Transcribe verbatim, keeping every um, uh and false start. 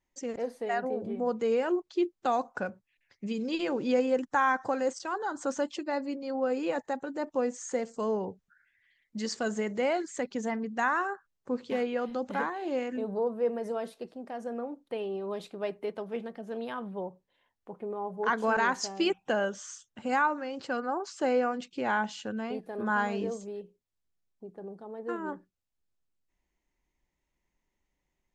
Assim, Eu sei, era um entendi. modelo que toca vinil e aí ele tá colecionando. Se você tiver vinil aí, até para depois, se você for desfazer dele, se você quiser me dar, porque aí eu dou para ele. Eu vou ver, mas eu acho que aqui em casa não tem. Eu acho que vai ter, talvez, na casa da minha avó. Porque meu avô Agora, tinha, as sabe? fitas, realmente eu não sei onde que acha, né? Fita, nunca mais eu Mas vi. Fita, nunca mais eu ah, vi.